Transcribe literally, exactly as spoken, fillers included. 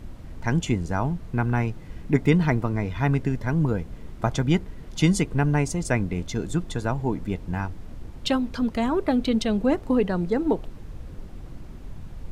Tháng Truyền giáo năm nay được tiến hành vào ngày hai mươi tư tháng mười và cho biết chiến dịch năm nay sẽ dành để trợ giúp cho giáo hội Việt Nam. Trong thông cáo đăng trên trang web của Hội đồng Giám mục